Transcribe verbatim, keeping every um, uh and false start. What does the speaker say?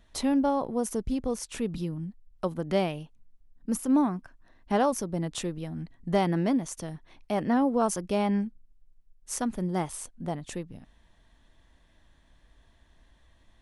Turnbull was the People's Tribune of the day. Mister Monk had also been a tribune, then a minister, and now was again something less than a tribune.